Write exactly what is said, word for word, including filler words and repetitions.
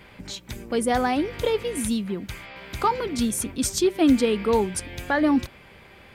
pois ela é imprevisível. Como disse Stephen Jay Gould, paleontólogo,